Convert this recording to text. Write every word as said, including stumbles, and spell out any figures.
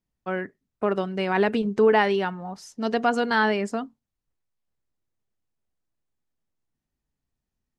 por, por donde va la pintura, digamos. ¿No te pasó nada de eso?